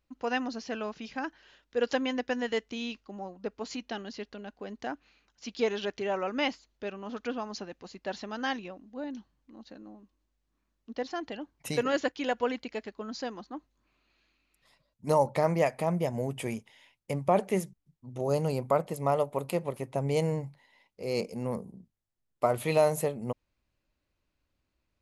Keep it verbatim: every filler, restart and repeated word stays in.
Podemos hacerlo fija, pero también depende de ti, como depositan, ¿no es cierto?, una cuenta, si quieres retirarlo al mes, pero nosotros vamos a depositar semanal. Yo, bueno, no sé, no, interesante, ¿no? Que Sí, no es aquí la política que conocemos, ¿no? no, cambia, cambia mucho y en parte es bueno y en parte es malo. ¿Por qué? Porque también eh, no, para el freelancer no